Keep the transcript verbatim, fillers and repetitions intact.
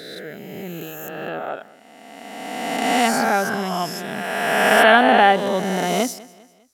Sit on the bed.